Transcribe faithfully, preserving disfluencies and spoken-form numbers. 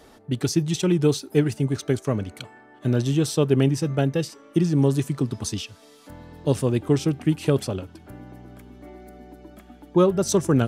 because it usually does everything we expect from a decal, and as you just saw the main disadvantage, it is the most difficult to position, although the cursor trick helps a lot. Well, that's all for now.